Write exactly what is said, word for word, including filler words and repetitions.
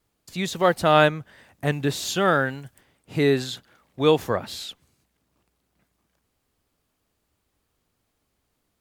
use of our time and discern His will for us.